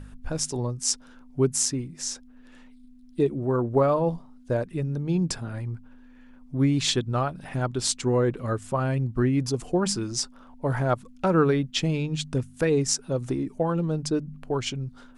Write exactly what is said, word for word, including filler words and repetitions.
pestilence would cease. It were well that in the meantime we should not have destroyed our fine breeds of horses, or have utterly changed the face of the ornamented portion